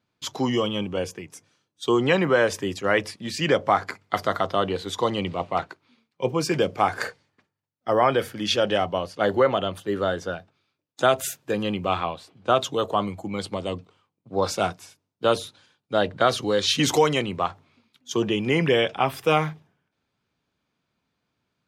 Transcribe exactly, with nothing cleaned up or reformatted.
school you on Nyaniba Estate. So Nyaniba Estate, right? You see the park after Cataudia, so it's called Nyaniba Park. Opposite the park, around the Felicia thereabouts, like where Madam Flavor is at, that's the Nyaniba house. That's where Kwame Nkrumah's mother was at. That's like that's where she's called Nyaniba. So they named her after